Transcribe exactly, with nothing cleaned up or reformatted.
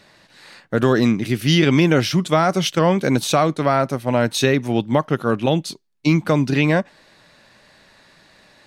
Waardoor in rivieren minder zoet water stroomt en het zoute water vanuit zee bijvoorbeeld makkelijker het land in kan dringen.